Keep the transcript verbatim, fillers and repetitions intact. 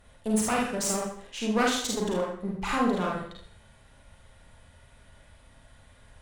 In spite of herself, she rushed to the door and pounded on it.